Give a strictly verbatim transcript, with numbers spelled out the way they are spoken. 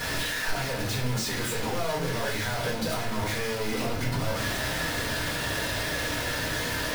I had a tendency to think, well, it already happened, I'm okay, other people have